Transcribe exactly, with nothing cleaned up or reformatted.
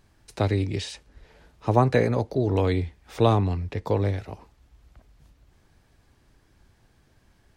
starigis, havante en okuloj flamon de kolero.